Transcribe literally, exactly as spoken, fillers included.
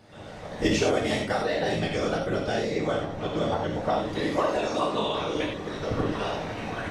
Y yo venía en carrera y me quedó la pelota ahí y bueno, no tuve más que empujar. ¿Y por qué los dos no?